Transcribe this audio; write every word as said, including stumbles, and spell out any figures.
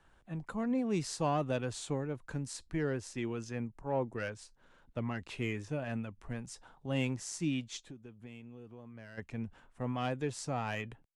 And Corneille saw that a sort of conspiracy was in progress, the Marchesa and the Prince laying siege to the vain little American from either side.